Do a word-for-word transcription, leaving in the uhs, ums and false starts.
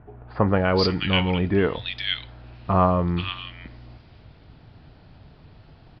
something I wouldn't normally do. Um,